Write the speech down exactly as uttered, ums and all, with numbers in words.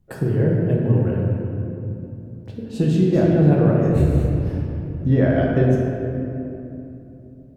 clear and well written. So she, yeah, knows how to write. Yeah, it's